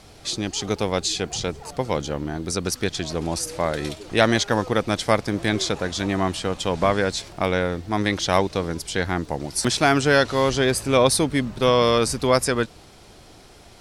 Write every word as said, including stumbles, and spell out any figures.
Nie przygotować się przed powodzią, jakby zabezpieczyć domostwa. I ja mieszkam akurat na czwartym piętrze, także nie mam się o co obawiać, ale mam większe auto, więc przyjechałem pomóc. Myślałem, że jako, że jest tyle osób i to sytuacja będzie